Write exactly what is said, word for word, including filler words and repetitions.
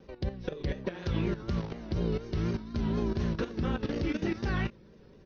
So get down.